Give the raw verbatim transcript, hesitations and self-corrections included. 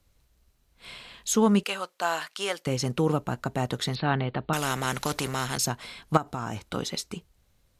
Suomi kehottaa kielteisen turvapaikkapäätöksen saaneita palaamaan kotimaahansa vapaaehtoisesti.